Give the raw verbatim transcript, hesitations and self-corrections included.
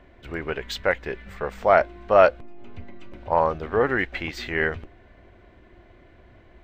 as we would expect it for a flat. But on the rotary piece here,